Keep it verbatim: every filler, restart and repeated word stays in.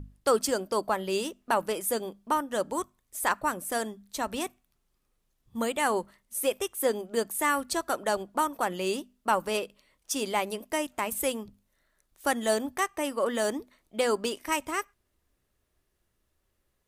Tổ trưởng Tổ Quản lý Bảo vệ rừng Bon Rờ Bút, xã Quảng Sơn cho biết. Mới đầu, diện tích rừng được giao cho cộng đồng Bon quản lý, bảo vệ chỉ là những cây tái sinh. Phần lớn các cây gỗ lớn đều bị khai thác